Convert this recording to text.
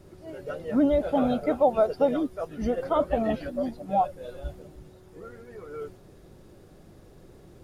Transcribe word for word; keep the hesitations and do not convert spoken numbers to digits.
Vous ne craignez que pour votre vie, je crains pour mon crédit, moi.